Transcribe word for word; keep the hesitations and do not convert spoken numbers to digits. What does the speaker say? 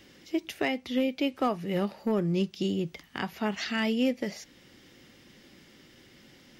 Sut fedri di gofio hwn i gyd a pharhau i ddysgu?